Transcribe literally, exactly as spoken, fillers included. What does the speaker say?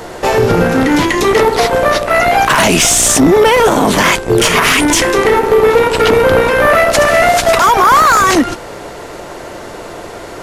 I smell that cat. Come on!